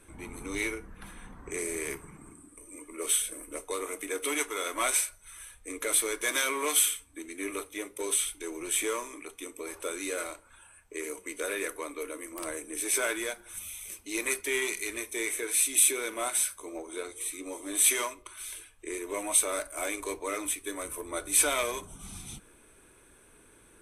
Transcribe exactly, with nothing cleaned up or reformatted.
disminuir eh, los, los cuadros respiratorios, pero además, en caso de tenerlos, disminuir los tiempos de evolución, los tiempos de estadía eh, hospitalaria cuando la misma es necesaria. Y en este, en este ejercicio, además, como ya hicimos mención, eh, vamos a, a incorporar un sistema informatizado